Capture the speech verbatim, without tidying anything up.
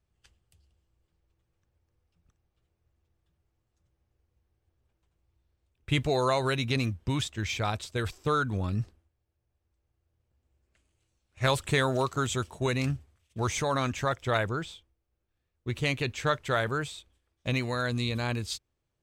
People are already getting booster shots, their third one. Healthcare workers are quitting. We're short on truck drivers. We can't get truck drivers anywhere in the United States.